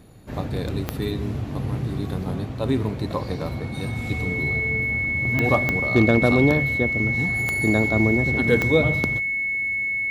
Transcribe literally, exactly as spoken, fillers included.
pakai living, bank mandiri dan lain-lain, tapi belum ditok K K P ya, ditunggu. Murah-murah. Bintang tamunya siapa mas? Bintang tamunya siapa? Ada dua.